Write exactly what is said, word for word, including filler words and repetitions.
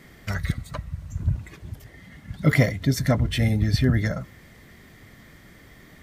back. Okay, just a couple changes. Here we go.